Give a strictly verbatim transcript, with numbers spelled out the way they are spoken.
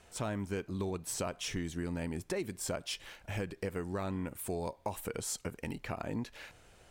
time that Lord Such, whose real name is David Such, had ever run for office of any kind.